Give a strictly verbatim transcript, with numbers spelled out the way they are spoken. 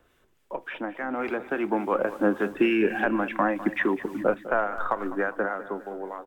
ئۆپشنەکانەوەی لەسەری بووم بۆ ئەتنەزەتی هەر مەجموعەیەکی بچووک بەستا خەڵک زیاتر هاتووە بۆ وڵات